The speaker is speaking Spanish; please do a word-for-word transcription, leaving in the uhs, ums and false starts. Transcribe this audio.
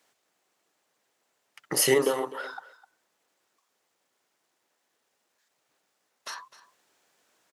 Sí, no.